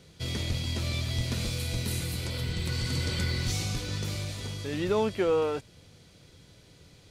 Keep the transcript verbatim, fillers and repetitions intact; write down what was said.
C'est évident que